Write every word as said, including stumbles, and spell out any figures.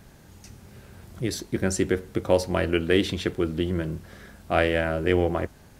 You, you can see because of my relationship with Lehman, I uh, they were my